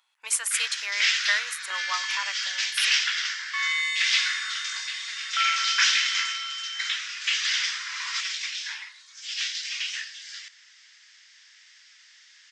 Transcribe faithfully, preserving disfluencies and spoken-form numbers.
Missus Sit here, there is still one character in C.